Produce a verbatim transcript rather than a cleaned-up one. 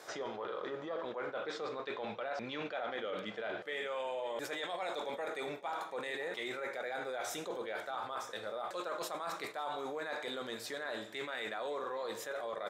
Boludo. Hoy en día con cuarenta pesos no te compras ni un caramelo, literal. Pero te salía más barato comprarte un pack, ponele, que ir recargando de a cinco porque gastabas más, es verdad. Otra cosa más que estaba muy buena, que él lo menciona, el tema del ahorro, el ser ahorrativo.